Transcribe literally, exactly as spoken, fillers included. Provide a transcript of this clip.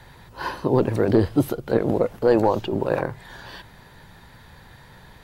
whatever it is that they, they want to wear.